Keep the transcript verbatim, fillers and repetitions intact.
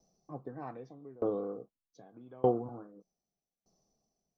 Học tiếng Hàn đấy xong bây giờ chả đi đâu, xong rồi